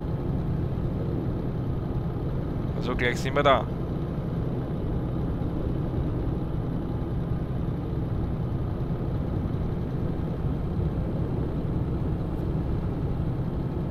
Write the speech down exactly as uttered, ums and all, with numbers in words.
Also gleich sind wir da.